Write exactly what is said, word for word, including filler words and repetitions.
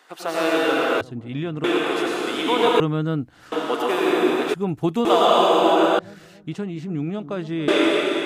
협상해서 이제 일 년으로 이번에 그러면은 어떻게 지금 보도 나와 이천이십육 년까지